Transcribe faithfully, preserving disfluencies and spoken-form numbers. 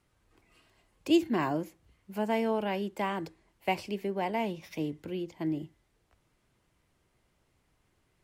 Dydd Mawrth fyddai orau i dad, felly fe welai chi bryd hynny.